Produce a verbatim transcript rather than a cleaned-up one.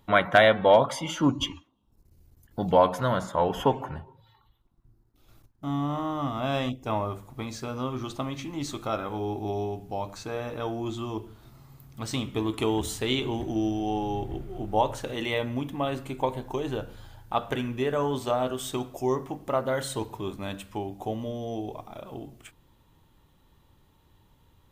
Muay Thai é boxe e chute. O boxe não, é só o soco, né? Ah, é, então, eu fico pensando justamente nisso, cara. O, o boxe é, é o uso. Assim, pelo que eu sei, o, o, o boxe ele é muito mais do que qualquer coisa aprender a usar o seu corpo para dar socos, né? Tipo, como.